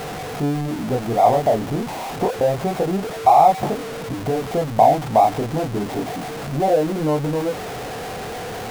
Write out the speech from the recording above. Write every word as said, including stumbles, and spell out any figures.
की जब गिरावट आई थी तो ऐसे करीब आठ देश के बाउंस मार्केट में बेचे थे। ये रही नौ दिनों में